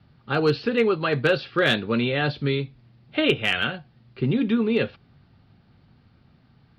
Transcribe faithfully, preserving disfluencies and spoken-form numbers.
I was sitting with my best friend when he asked me, "Hey, Hannah, can you do me a